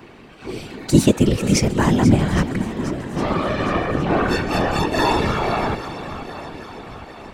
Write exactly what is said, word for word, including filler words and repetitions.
και είχε τυλιχθεί σε μπάλα με αγάπη.